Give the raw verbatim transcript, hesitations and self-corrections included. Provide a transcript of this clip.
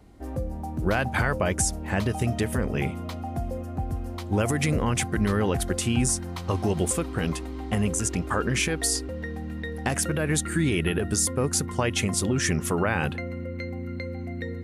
Rad Power Bikes had to think differently. Leveraging entrepreneurial expertise, a global footprint, and existing partnerships, Expeditors created a bespoke supply chain solution for Rad.